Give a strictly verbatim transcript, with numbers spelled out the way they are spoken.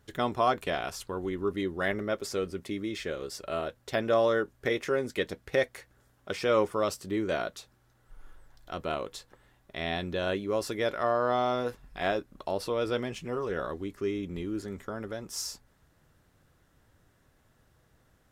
Come podcast, where we review random episodes of T V shows. Uh, ten dollars patrons get to pick a show for us to do that about. And uh, you also get our, uh, ad, also as I mentioned earlier, our weekly news and current events